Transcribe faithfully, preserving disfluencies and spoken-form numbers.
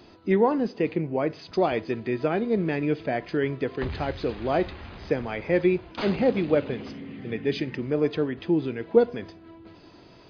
Iran has taken wide strides in designing and manufacturing different types of light, semi-heavy, and heavy weapons, in addition to military tools and equipment.